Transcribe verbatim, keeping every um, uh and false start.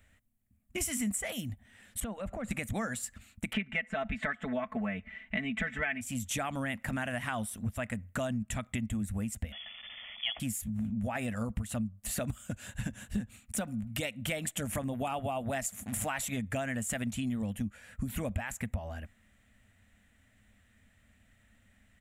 This is insane. So, of course, it gets worse. The kid gets up, he starts to walk away, and he turns around and he sees Ja Morant come out of the house with like a gun tucked into his waistband. He's Wyatt Earp or some some some ga- gangster from the Wild Wild West flashing a gun at a seventeen-year-old who, who threw a basketball at him.